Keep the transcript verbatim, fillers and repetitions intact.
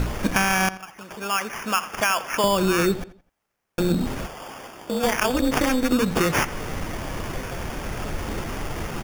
Uh, I think a life mapped out for you. Um, yeah, I wouldn't say I'm religious.